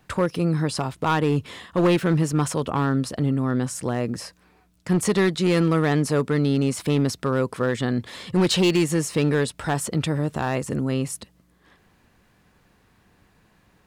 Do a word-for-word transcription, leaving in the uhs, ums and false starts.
twerking her soft body away from his muscled arms and enormous legs. Consider Gian Lorenzo Bernini's famous Baroque version, in which Hades' fingers press into her thighs and waist.